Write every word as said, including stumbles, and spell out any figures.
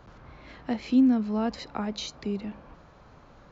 афина влад а четыре